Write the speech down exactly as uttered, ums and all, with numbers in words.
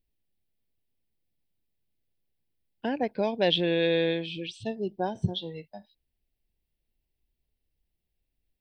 Ah d'accord, bah je je le savais pas, ça j'avais pas.